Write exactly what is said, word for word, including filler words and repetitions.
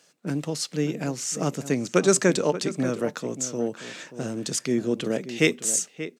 and possibly else other things. But just go to Optic Nerve Records or um, just Google Direct Hits.